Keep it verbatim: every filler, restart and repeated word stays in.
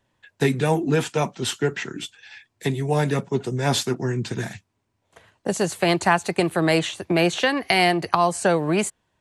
They don't lift up the scriptures, and you wind up with the mess that we're in today. This is fantastic information and also research.